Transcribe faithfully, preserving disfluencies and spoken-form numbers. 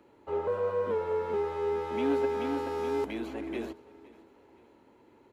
Music, music, music, music is